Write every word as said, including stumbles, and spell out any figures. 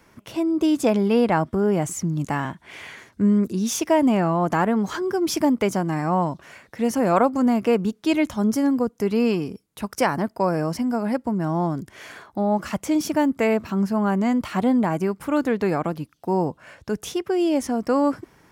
캔디 젤리 러브였습니다. 음, 이 시간에요. 나름 황금 시간대잖아요. 그래서 여러분에게 미끼를 던지는 것들이 적지 않을 거예요. 생각을 해보면. 어, 같은 시간대에 방송하는 다른 라디오 프로들도 여럿 있고 또 티비에서도